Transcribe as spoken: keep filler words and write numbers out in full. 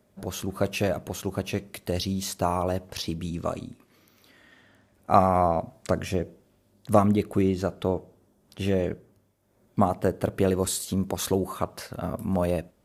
posluchače a posluchače, kteří stále přibývají. A takže vám děkuji za to, že máte trpělivost s tím poslouchat moje